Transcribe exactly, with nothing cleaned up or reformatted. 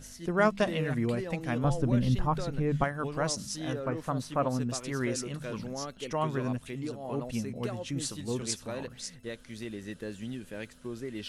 Throughout that interview, I think I must have been intoxicated by her presence, as by some subtle and mysterious influence, stronger than the fumes of opium or the juice of lotus flowers.